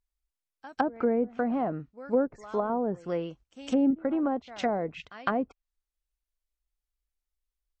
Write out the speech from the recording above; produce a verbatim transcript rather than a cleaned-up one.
Upgrade for him. Works flawlessly. Came pretty much charged. I